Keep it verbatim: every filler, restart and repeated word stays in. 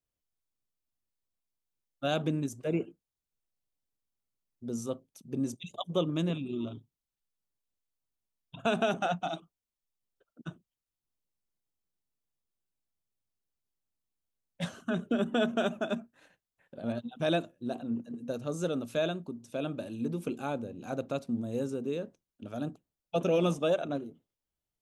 فبالنسبه لي بالظبط، بالنسبه لي افضل من ال انا فعلا، لا انت هتهزر، انا فعلا كنت فعلا بقلده في القعده القعده بتاعته المميزه ديت. انا فعلا كنت فتره وانا صغير، انا